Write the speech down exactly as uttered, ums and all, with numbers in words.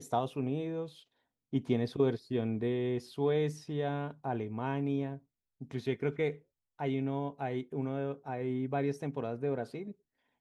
Estados Unidos y tiene su versión de Suecia, Alemania, inclusive creo que hay uno, hay uno, hay varias temporadas de Brasil